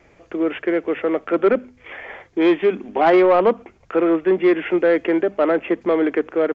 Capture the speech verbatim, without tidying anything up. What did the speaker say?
көрүш керек, ошону кыдырып өзү байып алып, кыргыздын жери ушундай экен деп, анан чет мамлекетке барып